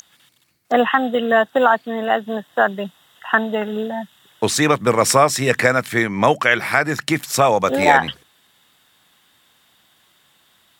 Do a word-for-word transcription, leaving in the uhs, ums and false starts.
الحمد لله طلعت من الأزمة الصعبة الحمد لله. أصيبت بالرصاص، هي كانت في موقع الحادث، كيف تصاوبت يعني؟